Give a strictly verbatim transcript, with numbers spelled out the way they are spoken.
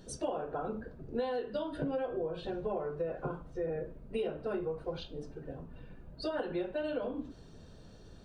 Sparbank, när de för några år sedan valde att eh, delta i vårt forskningsprogram, så arbetade de